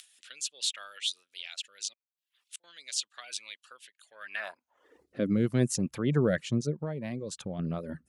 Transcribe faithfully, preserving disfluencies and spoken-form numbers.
Principal stars of the asterism, forming a surprisingly perfect coronet, have movements in three directions at right angles to one another.